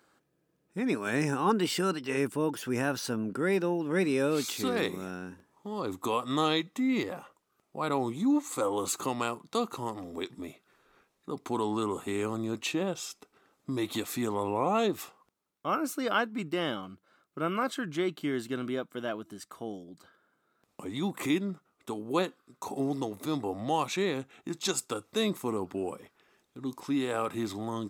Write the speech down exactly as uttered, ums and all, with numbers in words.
Anyway, on the show today, folks, we have some great old radio to... Say, uh... I've got an idea. Why don't you fellas come out duck hunting with me? It'll put a little hair on your chest, make you feel alive. Honestly, I'd be down, but I'm not sure Jake here is going to be up for that with this cold. Are you kidding? The wet, cold November marsh air is just the thing for the boy. It'll clear out his lung